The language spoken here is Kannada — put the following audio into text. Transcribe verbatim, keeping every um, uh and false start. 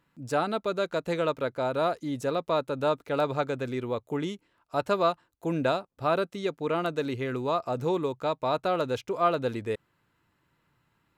ಜಾನಪದ ಕಥೆಗಳ ಪ್ರಕಾರ, ಈ ಜಲಪಾತದ ಕೆಳಭಾಗದಲ್ಲಿರುವ ಕುಳಿ ಅಥವಾ ಕುಂಡ ಭಾರತೀಯ ಪುರಾಣದಲ್ಲಿ ಹೇಳುವ ಅಧೋಲೋಕ ಪಾತಾಳದಷ್ಟು ಆಳದಲ್ಲಿದೆ.